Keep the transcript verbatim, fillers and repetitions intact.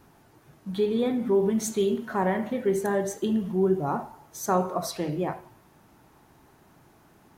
Gillian Rubinstein currently resides in Goolwa, South Australia.